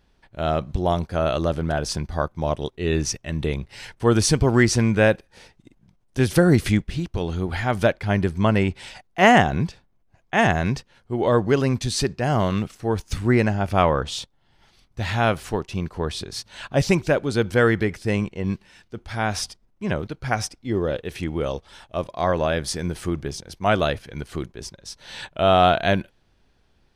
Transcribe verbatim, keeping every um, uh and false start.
uh, Blanca eleven Madison Park model is ending, for the simple reason that there's very few people who have that kind of money and and who are willing to sit down for three and a half hours to have fourteen courses. I think that was a very big thing in the past, you know, the past era, if you will, of our lives in the food business, my life in the food business. Uh, and